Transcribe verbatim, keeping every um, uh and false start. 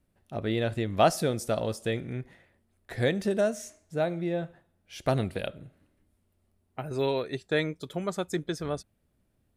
Aber je nachdem, was wir uns da ausdenken, könnte das, sagen wir, spannend werden. Also ich denke, der Thomas hat sich ein bisschen was